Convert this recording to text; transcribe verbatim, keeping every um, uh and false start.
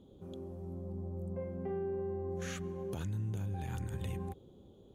spannender Lernerlebnis.